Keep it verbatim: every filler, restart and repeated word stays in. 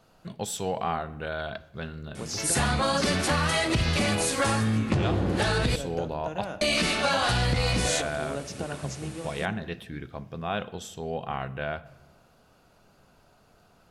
Og så er det en så da Bayern, returkampen der. Og så er det